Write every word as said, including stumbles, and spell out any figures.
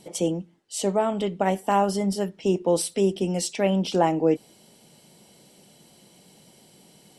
setting, surrounded by thousands of people speaking a strange language.